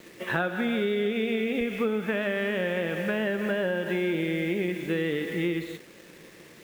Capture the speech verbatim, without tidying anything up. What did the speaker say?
हबीब है मैं मरीज़ इश्क़